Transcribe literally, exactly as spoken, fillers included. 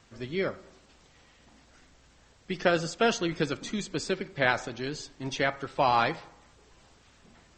of the year. Because, especially because of two specific passages in chapter five